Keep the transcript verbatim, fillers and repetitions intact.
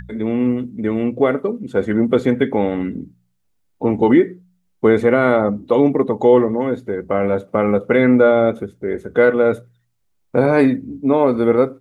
de un, de un cuarto, o sea, si había un paciente con, con COVID, pues era todo un protocolo, ¿no? Este, para las, para las prendas, este, sacarlas. Ay, no, de verdad,